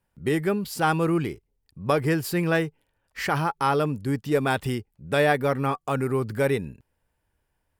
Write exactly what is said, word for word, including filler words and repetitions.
बेगम सामरूले बघेल सिंहलाई शाह आलम द्वितीयमाथि दया गर्न अनुरोध गरिन्।